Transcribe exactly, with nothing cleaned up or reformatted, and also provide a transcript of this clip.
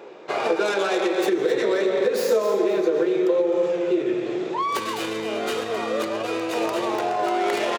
And I like it too. Anyway, this song has a rainbow in it.